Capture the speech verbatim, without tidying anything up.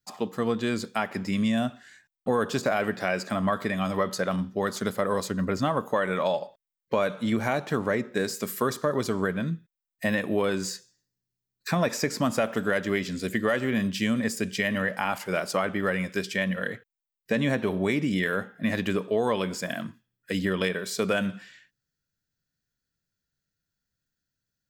hospital privileges, academia, or just to advertise kind of marketing on their website. I'm a board certified oral surgeon, but it's not required at all. But you had to write this. The first part was a written, and it was kind of like six months after graduation. So if you graduated in June, it's the January after that. So I'd be writing it this January. Then you had to wait a year, and you had to do the oral exam a year later. So then